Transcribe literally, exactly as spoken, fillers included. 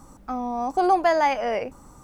อ๋อคุณลุงเป็นไรเอ่ย